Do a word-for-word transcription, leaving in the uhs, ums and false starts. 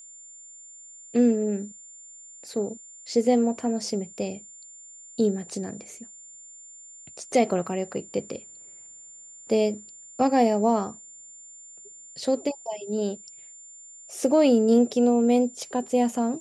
うんうん。そう。自然も楽しめて、いい街なんですよ。ちっちゃい頃からよく行ってて。で、我が家は商店街にすごい人気のメンチカツ屋さん